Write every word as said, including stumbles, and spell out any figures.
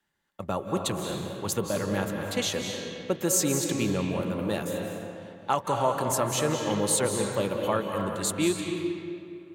about which of them was the better mathematician, but this seems to be no more than a myth. Alcohol consumption almost certainly played a part in the dispute,